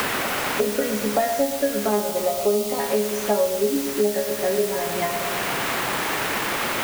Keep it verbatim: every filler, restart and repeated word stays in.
El principal centro urbano de la cuenca es Estado Luís, la capital de Maranhão.